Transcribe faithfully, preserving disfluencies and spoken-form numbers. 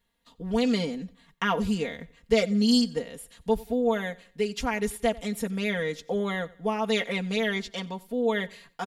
women out here that need this before they try to step into marriage, or while they're in marriage and before uh,